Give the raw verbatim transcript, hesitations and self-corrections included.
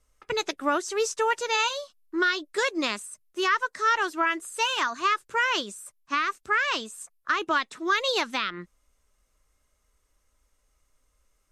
Happened at the grocery store today? My goodness, the avocados were on sale, half price. Half price. I bought twenty of them.